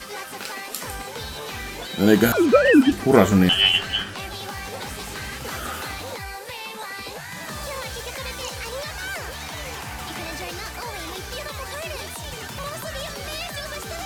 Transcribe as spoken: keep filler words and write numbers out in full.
Elikkä Urasuni.